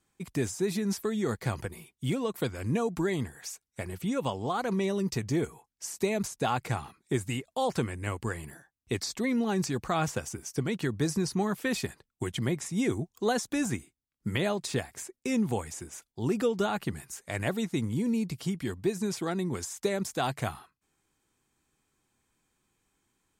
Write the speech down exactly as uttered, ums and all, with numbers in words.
Make decisions for your company. You look for the no-brainers. And if you have a lot of mailing to do, Stamps dot com is the ultimate no-brainer. It streamlines your processes to make your business more efficient, which makes you less busy. Mail checks, invoices, legal documents, and everything you need to keep your business running with Stamps dot com.